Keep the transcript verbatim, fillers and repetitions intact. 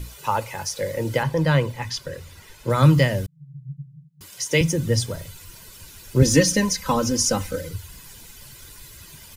podcaster and death and dying expert, Ram Dev, states it this way: resistance causes suffering.